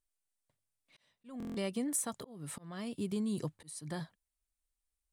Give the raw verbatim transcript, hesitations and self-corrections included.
Lungelegen satt overfor meg i de nyoppussede